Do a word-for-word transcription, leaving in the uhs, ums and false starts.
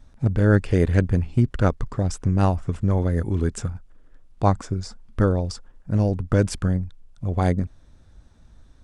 A barricade had been heaped up across the mouth of Novaya Ulica. Boxes, barrels, an old bed spring, a wagon.